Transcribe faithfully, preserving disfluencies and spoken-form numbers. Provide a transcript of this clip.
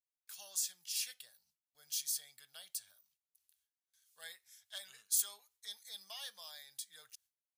calls him chicken when she's saying goodnight to him. Right? And mm. so in, in my mind, you know,